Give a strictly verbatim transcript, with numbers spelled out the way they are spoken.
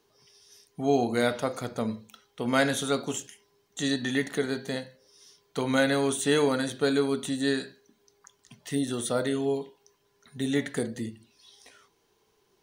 वो हो गया था ख़त्म। तो मैंने सोचा कुछ चीज़ें डिलीट कर देते हैं। तो मैंने वो सेव होने से पहले वो चीज़ें थी जो सारी वो डिलीट कर दी।